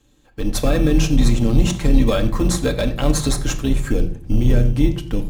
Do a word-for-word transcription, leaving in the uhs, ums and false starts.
Wenn zwei Menschen, die sich noch nicht kennen, über ein Kunstwerk ein ernstes Gespräch führen, mehr geht doch